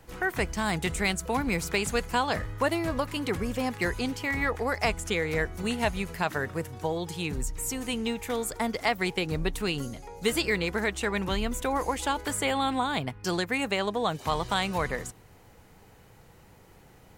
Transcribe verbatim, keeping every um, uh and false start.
Perfect time to transform your space with color. Whether you're looking to revamp your interior or exterior, we have you covered with bold hues, soothing neutrals, and everything in between. Visit your neighborhood Sherwin-Williams store or shop the sale online. Delivery available on qualifying orders.